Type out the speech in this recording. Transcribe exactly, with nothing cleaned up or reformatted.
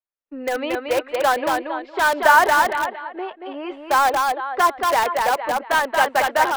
ਨਵੀਂ ਟੈਕਸ ਕਾਨੂੰਨ ਸ਼ਾਨਦਾਰ ਹਨ। ਮੈਂ ਇਸ ਸਾਲ ਘੱਟ ਟੈਕਸ ਦਾ ਭੁਗਤਾਨ ਕਰ ਸਕਦਾ ਹਾਂ।